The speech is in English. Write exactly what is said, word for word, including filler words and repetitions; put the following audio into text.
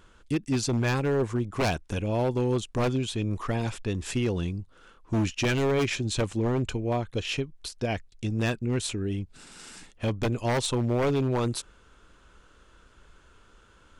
It is a matter of regret that all those brothers in craft and feeling, whose generations have learned to walk a ship's deck in that nursery, have been also more than once